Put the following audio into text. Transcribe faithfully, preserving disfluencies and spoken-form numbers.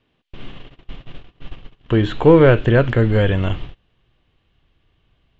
поисковый отряд гагарина.